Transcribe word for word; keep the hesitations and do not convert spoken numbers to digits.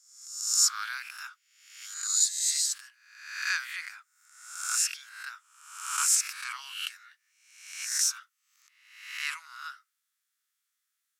Skroken, häxa, i Roma.